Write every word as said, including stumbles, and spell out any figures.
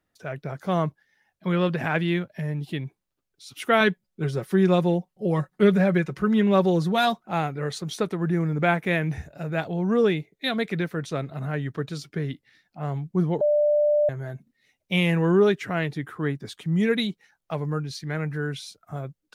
stack dot com. And we love to have you, and you can subscribe. There's a free level, or we love to have you at the premium level as well. Uh, there are some stuff that we're doing in the back end uh, that will really, you know, make a difference on, on how you participate um, with what we're doing, man. And we're really trying to create this community of emergency managers uh,